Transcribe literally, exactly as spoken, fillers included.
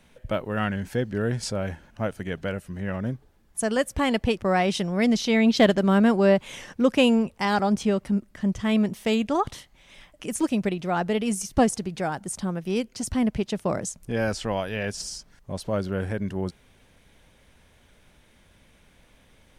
But we're only in February, so hopefully get better from here on in. So let's paint a preparation. We're in the shearing shed at the moment. We're looking out onto your com- containment feedlot. It's looking pretty dry, but it is supposed to be dry at this time of year. Just paint a picture for us. Yeah, that's right. Yeah, it's, I suppose we're heading towards